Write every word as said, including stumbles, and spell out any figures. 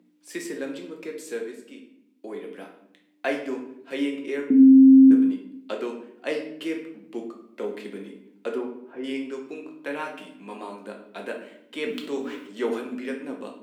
ꯁꯤꯁꯦ ꯂꯝꯖꯤꯡꯕ ꯀꯦꯕ ꯁꯔꯚꯤꯁꯀꯤ ꯑꯣꯏꯔꯕ꯭ꯔꯥ? ꯑꯩꯗꯣ ꯍꯌꯦꯡ ꯑꯦꯌꯔꯄꯣꯔꯠ ꯑꯗꯣ ꯑꯩ ꯀꯦꯕ ꯕꯨꯛ ꯇꯧꯈꯤꯕꯅꯤ ꯑꯗꯣ ꯍꯌꯦꯡꯗꯣ ꯄꯨꯡ ꯇꯔꯥꯒꯤ ꯃꯃꯥꯡꯗ ꯑꯗ ꯀꯦꯕꯇꯣ ꯌꯧꯍꯟꯕꯤꯔꯛꯅꯕ